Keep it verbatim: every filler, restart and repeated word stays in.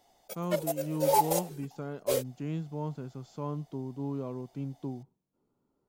How did you both decide on James Bond as a song to do your routine to?